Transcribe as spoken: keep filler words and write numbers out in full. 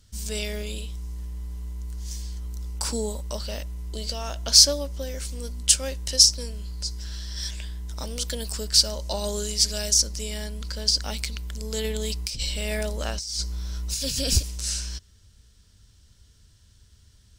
very cool. Okay, we got a silver player from the Detroit Pistons. I'm just gonna quick sell all of these guys at the end because I can literally care less.